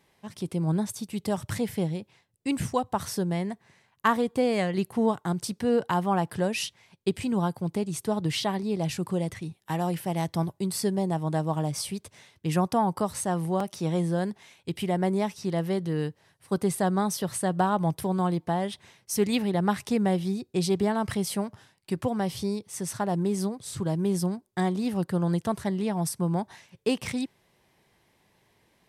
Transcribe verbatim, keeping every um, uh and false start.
qui était mon instituteur préféré, une fois par semaine, arrêtait les cours un petit peu avant la cloche et puis nous racontait l'histoire de Charlie et la chocolaterie. Alors il fallait attendre une semaine avant d'avoir la suite, mais j'entends encore sa voix qui résonne et puis la manière qu'il avait de frotter sa main sur sa barbe en tournant les pages. Ce livre, il a marqué ma vie et j'ai bien l'impression que pour ma fille, ce sera La maison sous la maison, un livre que l'on est en train de lire en ce moment, écrit